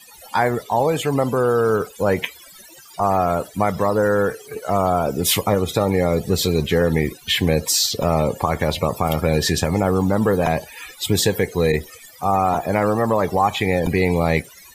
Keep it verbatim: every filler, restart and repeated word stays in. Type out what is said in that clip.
I always remember like uh, my brother. Uh, this I was telling you, I listened to Jeremy Schmidt's uh, podcast about Final Fantasy seven. I remember that specifically, uh, and I remember like watching it and being like,